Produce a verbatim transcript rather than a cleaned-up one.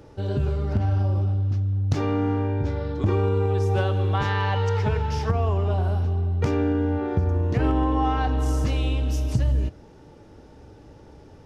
Who's the mad controller? No one seems to